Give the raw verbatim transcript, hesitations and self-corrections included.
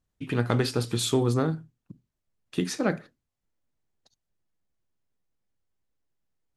na cabeça das pessoas, né? O que que será?